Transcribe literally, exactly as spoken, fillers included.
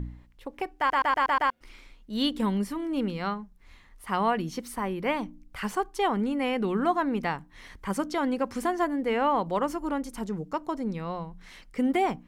좋겠다. 이경숙님이요. 사월 이십사일에 다섯째 언니네 놀러 갑니다. 다섯째 언니가 부산 사는데요. 멀어서 그런지 자주 못 갔거든요. 근데